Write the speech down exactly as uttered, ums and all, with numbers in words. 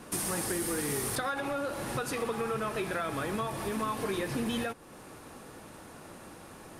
It's my favorite. Tsaka alam mo, pansin ko pag nanonood ng K-drama, yung mga, yung mga Koreans, hindi lang